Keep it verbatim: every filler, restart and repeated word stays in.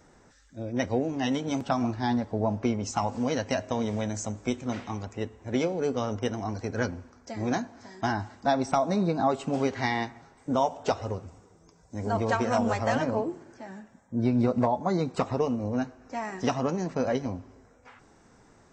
nhà cũ ngày nít nhung trong bằng hai nhà cũ vòng pi vì sau mới là tẹt tôi mới đang sống pít cái ông cả thịt riếu đưa còn thịt ông cả thịt rừng đúng đó à tại vì sau nít nhưng ao mua về thà đóp chọt rồi nhưng vô rừng mày tới nó nhưng vô đóp mới nhưng chọt rồi nữa nè chọt rồi nhưng phơi ấy rồi